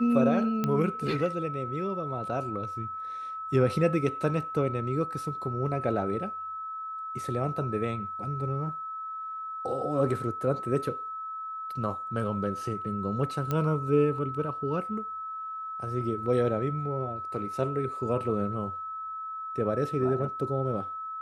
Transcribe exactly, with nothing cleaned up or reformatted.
parar, Mm, moverte detrás del enemigo para matarlo así. Imagínate que están estos enemigos que son como una calavera y se levantan de vez en cuando nomás. Oh, qué frustrante. De hecho, no, me convencí. Tengo muchas ganas de volver a jugarlo. Así que voy ahora mismo a actualizarlo y jugarlo de nuevo. ¿Te parece? Y te bueno. cuento cómo me va.